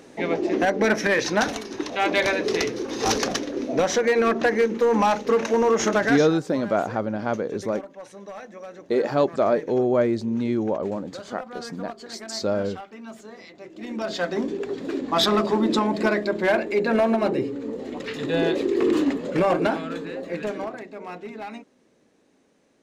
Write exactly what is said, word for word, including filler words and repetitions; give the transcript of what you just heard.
একবারে ফ্রেশ না? আচ্ছা দর্শক এই নটটা কিন্তু মাত্র পনেরোশো টাকা। The other thing about having a habit is like it helped that I always knew what I wanted to practice next. So এটা ক্রিম বার শার্টিং মাশাআল্লাহ খুবই চমৎকার একটা পেয়ার। এটা নর না মাদি? এটা নর না, এটা নর, এটা মাদি। রানিং